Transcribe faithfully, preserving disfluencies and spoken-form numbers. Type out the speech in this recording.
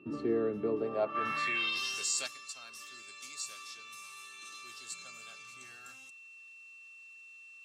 here and building up into the second time through the B section, which is coming up here.